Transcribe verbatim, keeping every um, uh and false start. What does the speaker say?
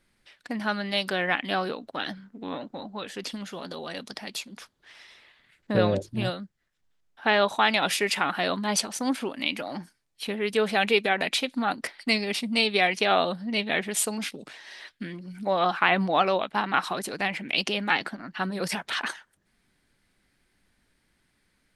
跟他们那个染料有关，我我我是听说的，我也不太清楚。有嗯，有，还有花鸟市场，还有卖小松鼠那种，其实就像这边儿的 chipmunk，那个是那边儿叫那边儿是松鼠。嗯，我还磨了我爸妈好久，但是没给买，可能他们有点儿怕。